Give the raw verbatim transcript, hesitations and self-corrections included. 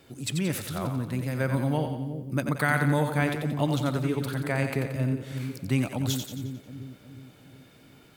iets meer vertrouwen. Want ik denk, ja, we hebben allemaal met elkaar de mogelijkheid om anders naar de wereld te gaan kijken en dingen anders